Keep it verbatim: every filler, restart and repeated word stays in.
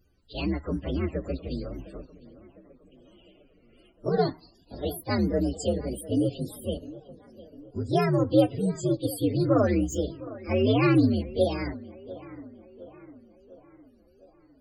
che hanno accompagnato quel trionfo. Ora, restando nel cielo delle stelle fisse, udiamo Beatrice che si rivolge alle anime beate.